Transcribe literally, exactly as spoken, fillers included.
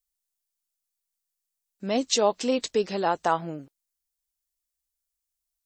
मैं चॉकलेट पिघलाता हूँ।